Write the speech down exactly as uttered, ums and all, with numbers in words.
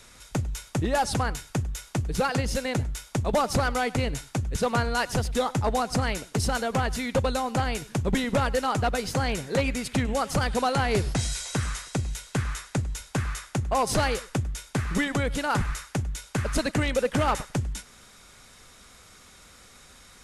Yes, man. Is that listening? A one time right in. It's a man like Tusker, a one time. It's on the ride to double on nine. I'll be riding up the baseline. Ladies crew, one time come alive. All sight. We're working up to the cream of the crop.